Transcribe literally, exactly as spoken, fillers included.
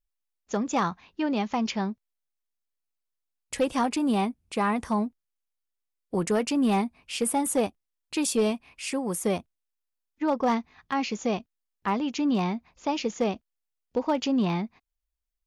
总角幼年泛称。垂髫之年指儿童，五浊之年十三岁，治学十五岁，弱冠二十岁，而立之年三十岁，不惑之年